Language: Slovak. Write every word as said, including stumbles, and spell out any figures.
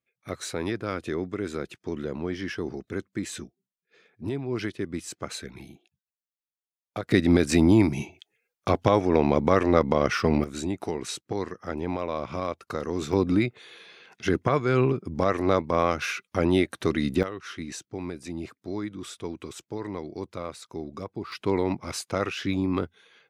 Ak sa nedáte obrezať podľa Mojžišovho predpisu, nemôžete byť spasení. A keď medzi nimi a Pavlom a Barnabášom vznikol spor a nemalá hádka, rozhodli, že Pavel, Barnabáš a niektorí ďalší spomedzi nich pôjdu s touto spornou otázkou k apoštolom a starším